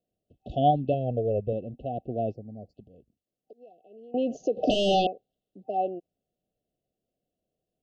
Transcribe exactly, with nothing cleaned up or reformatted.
calm down a little bit and capitalize on the next debate. Yeah, and he needs to call Ben